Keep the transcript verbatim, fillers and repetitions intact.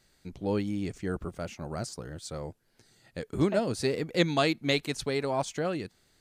employee if you're a professional wrestler. So who knows? It, it might make its way to Australia.